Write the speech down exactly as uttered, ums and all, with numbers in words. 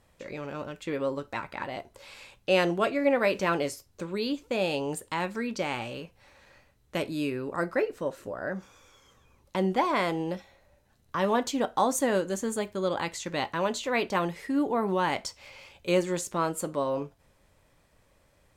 You want to be able to look back at it. And what you're going to write down is three things every day that you are grateful for. And then I want you to also, this is like the little extra bit, I want you to write down who or what is responsible